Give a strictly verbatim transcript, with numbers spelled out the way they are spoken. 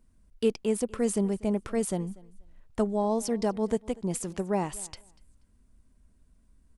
It is a prison within a prison. The walls are double the thickness of the rest.